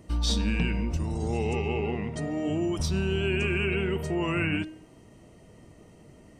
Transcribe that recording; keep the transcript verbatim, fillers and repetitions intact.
心中不禁悔。